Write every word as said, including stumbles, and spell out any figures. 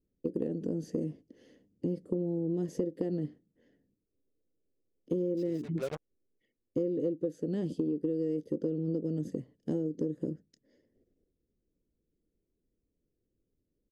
yo creo, entonces es como más cercana el, Sí, el, claro. el- el personaje, yo creo que de hecho todo el mundo conoce a Doctor House.